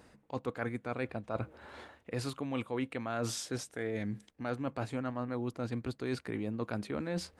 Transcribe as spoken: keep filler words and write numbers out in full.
o tocar guitarra y cantar. Eso es como el hobby que más, este, más me apasiona, más me gusta. Siempre estoy escribiendo canciones